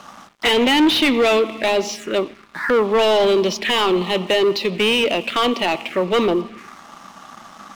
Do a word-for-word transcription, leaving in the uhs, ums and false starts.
And then she wrote, as the, her role in this town had been to be a contact for women.